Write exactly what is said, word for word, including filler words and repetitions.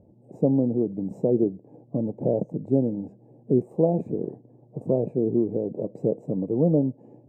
someone who had been sighted on the path to Jennings, a flasher, a flasher who had upset some of the women,